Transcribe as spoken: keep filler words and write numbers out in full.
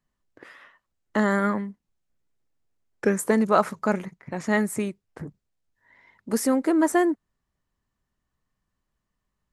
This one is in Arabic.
آم. طب استني بقى افكر لك عشان نسيت. بصي ممكن مثلا